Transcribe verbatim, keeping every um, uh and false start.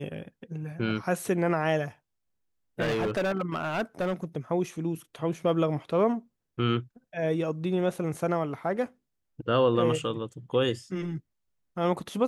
امم حاسس ان انا عاله. يعني ايوه. حتى انا لما قعدت انا كنت محوش فلوس، كنت محوش مبلغ محترم امم آه، يقضيني مثلا سنه ولا حاجه. لا والله ما آه، شاء الله، طب كويس. مم. انا ما كنتش بصرف